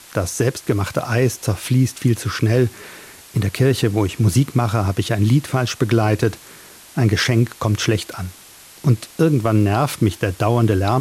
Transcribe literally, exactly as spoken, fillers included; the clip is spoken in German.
Das selbstgemachte Eis zerfließt viel zu schnell. In der Kirche, wo ich Musik mache, habe ich ein Lied falsch begleitet. Ein Geschenk kommt schlecht an. Und irgendwann nervt mich der dauernde Lärm